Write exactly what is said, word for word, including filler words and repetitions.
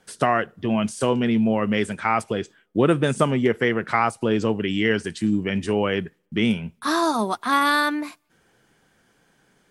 start doing so many more amazing cosplays. What have been some of your favorite cosplays over the years that you've enjoyed being? Oh, um,